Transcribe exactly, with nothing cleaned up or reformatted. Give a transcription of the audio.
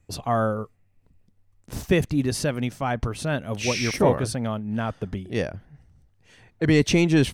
are fifty to seventy-five percent of what you're sure. focusing on, not the beat. Yeah. I mean, it changes